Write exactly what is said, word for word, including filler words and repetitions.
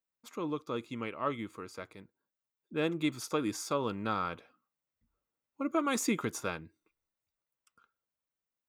Castro looked like he might argue for a second, then gave a slightly sullen nod. What about my secrets, then?